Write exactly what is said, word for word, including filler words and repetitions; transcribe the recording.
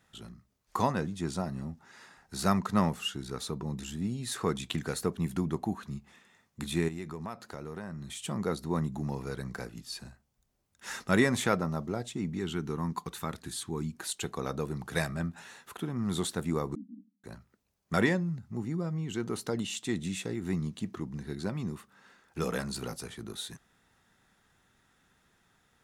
Konel idzie za nią, zamknąwszy za sobą drzwi, schodzi kilka stopni w dół do kuchni, gdzie jego matka Lorraine ściąga z dłoni gumowe rękawice. Marianne siada na blacie i bierze do rąk otwarty słoik z czekoladowym kremem, w którym zostawiła łyżkę. Marianne mówiła mi, że dostaliście dzisiaj wyniki próbnych egzaminów. Lorraine zwraca się do syna.